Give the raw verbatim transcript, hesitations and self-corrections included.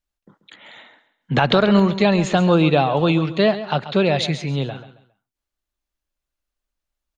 Datorren urtean izango dira hogei urte aktore hasi zinela.